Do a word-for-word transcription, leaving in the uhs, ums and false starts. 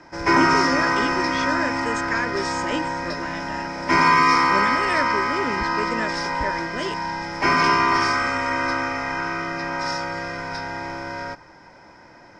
We weren't even sure if this guy was safe for land animals. When hot air balloons big enough to carry weight.